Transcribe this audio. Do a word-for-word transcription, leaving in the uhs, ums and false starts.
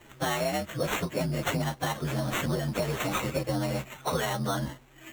Bár elfogadtuk ennek csinálpárhuzamos módon tevékenységek, amelyek korábban